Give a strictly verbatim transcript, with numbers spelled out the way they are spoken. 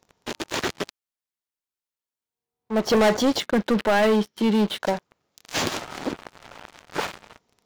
Математичка тупая истеричка.